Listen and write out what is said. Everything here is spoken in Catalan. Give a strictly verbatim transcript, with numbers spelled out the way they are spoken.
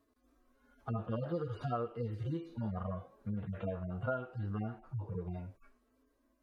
L'aparato dorsal és gris o marró, mentre que el ventral és blanc o groguenc.